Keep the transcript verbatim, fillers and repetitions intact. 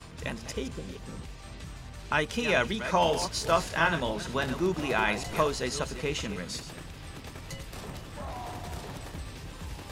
and taking it. IKEA recalls stuffed animals when googly eyes pose a suffocation risk.